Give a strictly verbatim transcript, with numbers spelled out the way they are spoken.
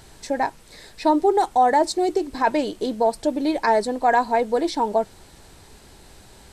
ছোড়া সম্পূর্ণ অরাজনৈতিকভাবেই এই বস্ত্রবিলির আয়োজন করা হয় বলে সংগঠন